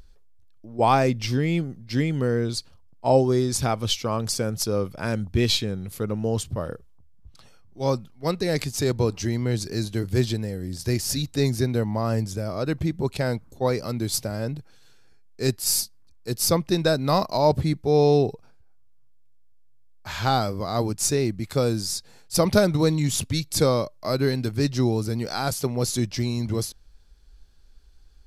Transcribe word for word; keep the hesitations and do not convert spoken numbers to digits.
why dream dreamers always have a strong sense of ambition for the most part. Well, one thing I could say about dreamers is they're visionaries. They see things in their minds that other people can't quite understand. It's it's something that not all people have, I would say, because sometimes when you speak to other individuals and you ask them what's their dreams, what's